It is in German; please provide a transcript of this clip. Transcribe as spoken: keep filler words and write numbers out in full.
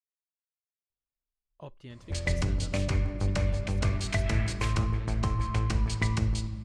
Ob die Entwicklungsländer